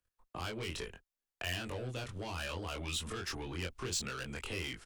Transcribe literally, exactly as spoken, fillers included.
I waited, and all that while I was virtually a prisoner in the cave.